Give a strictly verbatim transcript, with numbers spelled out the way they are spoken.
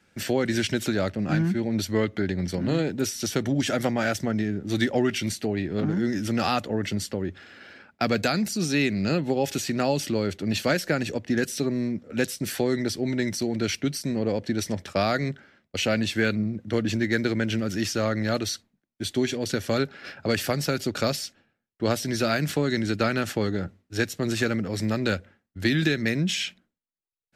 vorher diese Schnitzeljagd und Einführung mhm. des Worldbuilding und so, ne? Das, das verbuche ich einfach mal erstmal in die, so die Origin-Story, mhm. oder irgendwie so eine Art Origin-Story. Aber dann zu sehen, ne, worauf das hinausläuft, und ich weiß gar nicht, ob die letzteren, letzten Folgen das unbedingt so unterstützen oder ob die das noch tragen. Wahrscheinlich werden deutlich intelligentere Menschen als ich sagen, ja, das ist durchaus der Fall. Aber ich fand's halt so krass. Du hast in dieser einen Folge, in dieser Diner-Folge, setzt man sich ja damit auseinander. Will der Mensch